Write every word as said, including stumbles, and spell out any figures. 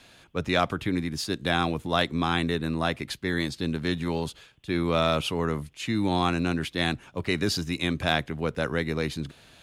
but the opportunity to sit down with like-minded and like-experienced individuals to uh, sort of chew on and understand, okay, this is the impact of what that regulation is.